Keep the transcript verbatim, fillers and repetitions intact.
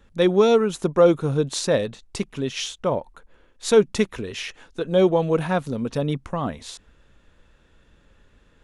They were, as the broker had said, ticklish stock, so ticklish that no one would have them at any price.